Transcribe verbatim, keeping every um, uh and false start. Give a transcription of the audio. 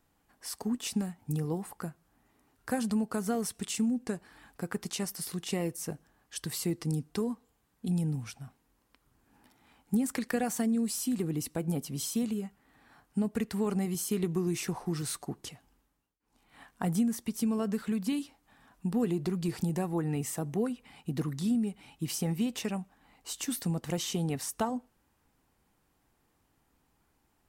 Скучно, неловко. Каждому казалось почему-то, как это часто случается, что все это не то и не нужно. Несколько раз они усиливались поднять веселье, но притворное веселье было еще хуже скуки. Один из пяти молодых людей, более других недовольный и собой, и другими, и всем вечером, с чувством отвращения встал